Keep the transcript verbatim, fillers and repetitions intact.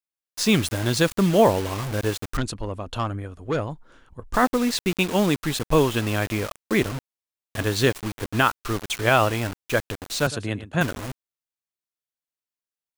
Seems then as if the moral law, that is, the principle of autonomy of the will, were properly speaking only presupposed in the idea of freedom, and as if we could not prove its reality and objective necessity independently,